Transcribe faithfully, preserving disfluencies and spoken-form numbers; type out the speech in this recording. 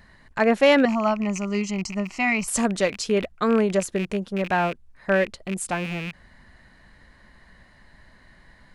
Agafea Mihailovna's allusion to the very subject he had only just been thinking about hurt and stung him.